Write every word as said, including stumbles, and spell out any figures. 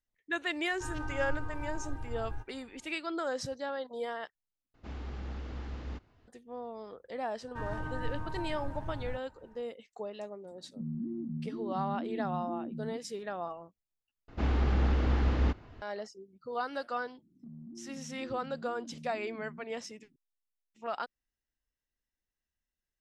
No tenían sentido, no tenían sentido. Y viste que cuando eso ya venía, tipo, era eso nomás. Y después tenía un compañero de, de escuela cuando eso, que jugaba y grababa. Y con él sí grababa. Dale, así, jugando con, sí, sí, sí, jugando con Chica Gamer, ponía así, tipo,